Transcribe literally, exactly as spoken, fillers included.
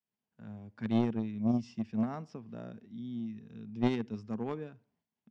карьеры, миссии, финансов, да, и две — это здоровье,